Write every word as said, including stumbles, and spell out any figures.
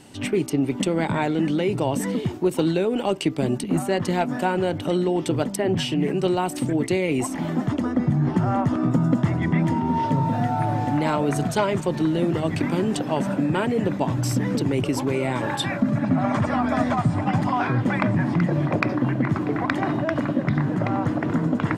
Street in Victoria Island, Lagos, with a lone occupant is said to have garnered a lot of attention in the last four days. Now is the time for the lone occupant of Man in the Box to make his way out.